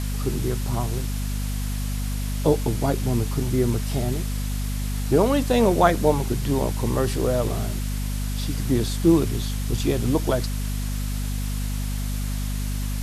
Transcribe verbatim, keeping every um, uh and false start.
couldn't be a pilot. Oh, a white woman couldn't be a mechanic. The only thing a white woman could do on a commercial airline, she could be a stewardess, but she had to look like